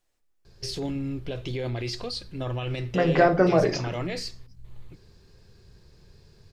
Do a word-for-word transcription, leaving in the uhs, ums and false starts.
Es un platillo de mariscos, normalmente Me encanta el es de marisco. camarones.